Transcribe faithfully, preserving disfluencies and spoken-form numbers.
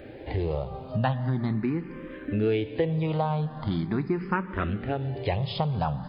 Thưa, nay ngươi nên biết, người tin Như Lai thì đối với pháp thậm thâm chẳng sanh lòng,